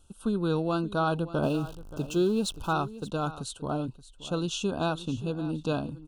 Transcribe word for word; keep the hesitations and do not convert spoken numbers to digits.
If we will one guide obey, the dreariest path, the darkest way, shall issue out in heavenly day.